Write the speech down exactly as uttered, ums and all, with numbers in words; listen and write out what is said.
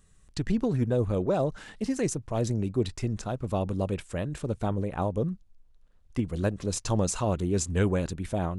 To people who know her well, it is a surprisingly good tintype of our beloved friend for the family album. The relentless Thomas Hardy is nowhere to be found.